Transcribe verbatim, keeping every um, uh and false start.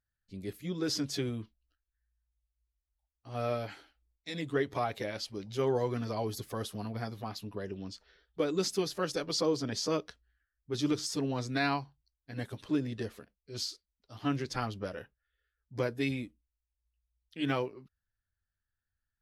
If you listen to uh, any great podcast, but Joe Rogan is always the first one. I'm going to have to find some greater ones. But listen to his first episodes and they suck. But you listen to the ones now and they're completely different. It's a hundred times better. But the, you know,